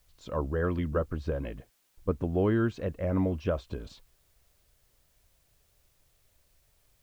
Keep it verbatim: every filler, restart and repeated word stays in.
are rarely represented, but the lawyers at Animal Justice